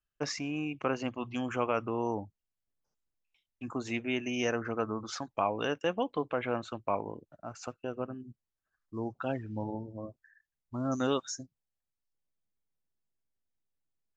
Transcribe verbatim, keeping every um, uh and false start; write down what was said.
assim, por exemplo, de um jogador, inclusive ele era o jogador do São Paulo, ele até voltou para jogar no São Paulo, ah, só que agora Lucas Moura, mano, eu, assim,